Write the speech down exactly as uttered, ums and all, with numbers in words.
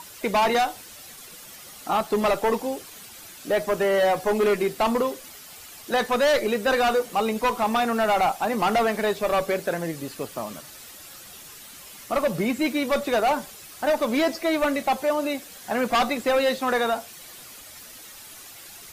భార్య, తుమ్మల కొడుకు, లేకపోతే పొంగులేటి తమ్ముడు, లేకపోతే వీళ్ళిద్దరు కాదు మళ్ళీ ఇంకొక అమ్మాయిని ఉన్నాడా అని మండ వెంకటేశ్వరరావు పేరు తెర మీదకి తీసుకొస్తా ఉన్నారు. మరొక బీసీకి ఇవ్వచ్చు కదా అని ఒక విహెచ్కే ఇవ్వండి, తప్పేముంది అని మీ పార్టీకి సేవ చేసినోడే కదా.